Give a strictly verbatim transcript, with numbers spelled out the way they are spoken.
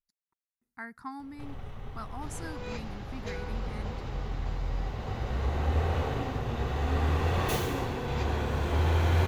are calming while also being invigorating and